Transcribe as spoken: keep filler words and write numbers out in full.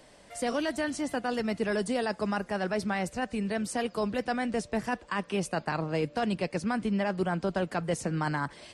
Segons l'Agència Estatal de Meteorologia, a la comarca del Baix Maestrat tindrem cel completament despejat aquesta tarda, tònica que es mantindrà durant tot el cap de setmana.